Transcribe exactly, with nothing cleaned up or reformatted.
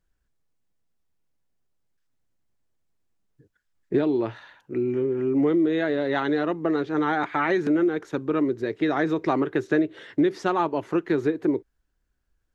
يلا. المهم ايه يعني، يا رب. انا عشان ع- عايز ان انا اكسب بيراميدز، اكيد عايز اطلع مركز تاني. نفسي العب افريقيا، زهقت من